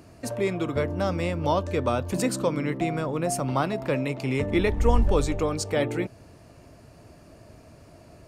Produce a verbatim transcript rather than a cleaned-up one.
इस प्लेन दुर्घटना में मौत के बाद फिजिक्स कम्युनिटी में उन्हें सम्मानित करने के लिए इलेक्ट्रॉन पॉजिट्रॉन स्कैटरिंग